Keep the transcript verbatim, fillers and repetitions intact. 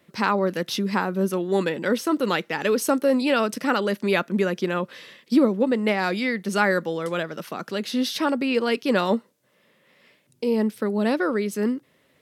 power that you have as a woman or something like that. It was something, you know, to kind of lift me up and be like, you know, you're a woman now, you're desirable or whatever the fuck. Like, she's trying to be like, you know, and for whatever reason,